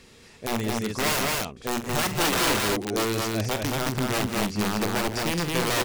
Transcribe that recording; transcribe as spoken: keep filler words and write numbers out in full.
And these things go around. And every year there was a happy hunting day museum. There were ten of their